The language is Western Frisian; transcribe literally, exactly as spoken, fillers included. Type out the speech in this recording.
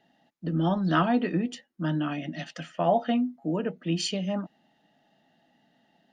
De man naaide út, mar nei in efterfolging koe de plysje him oan.